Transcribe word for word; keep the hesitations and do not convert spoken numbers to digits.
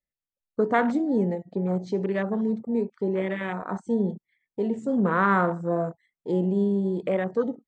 Coitado de mim, né? Porque minha tia brigava muito comigo, porque ele era assim, ele fumava, ele era todo